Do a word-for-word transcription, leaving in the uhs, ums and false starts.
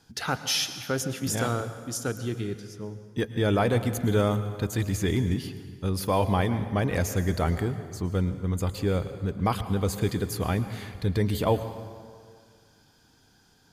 Touch. Ich weiß nicht, wie es ja. da, wie es da dir geht. So. Ja, ja, leider geht es mir da tatsächlich sehr ähnlich. Also es war auch mein, mein erster Gedanke. So wenn, wenn man sagt, hier mit Macht, ne, was fällt dir dazu ein? Dann denke ich auch,